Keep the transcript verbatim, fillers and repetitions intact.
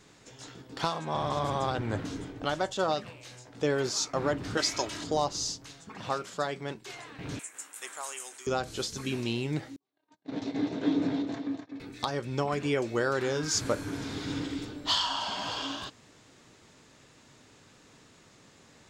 Come on! And I betcha there's a red crystal plus a heart fragment. They probably will do that just to be mean. I have no idea where it is, but...